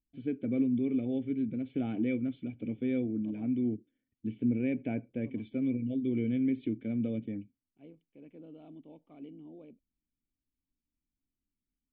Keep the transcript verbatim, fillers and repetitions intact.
ستة بالون دور لو هو فضل بنفس العقليه وبنفس الاحترافيه واللي طبعا. عنده الاستمراريه بتاعت طبعا. كريستيانو رونالدو وليونيل ميسي والكلام دوت يعني. ايوه كده كده ده متوقع عليه ان هو يبقى